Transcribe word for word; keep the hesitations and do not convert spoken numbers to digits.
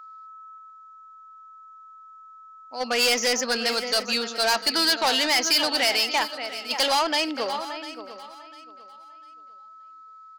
ओ भाई ऐसे ऐसे बंदे मतलब यूज करो। आपके तो उधर कॉलोनी में ऐसे ही लोग रह रहे हैं क्या? निकलवाओ ना इनको।